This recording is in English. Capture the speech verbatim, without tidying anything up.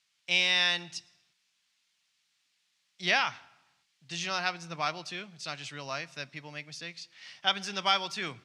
And yeah, did you know that happens in the Bible too? It's not just real life that people make mistakes. Happens in the Bible too.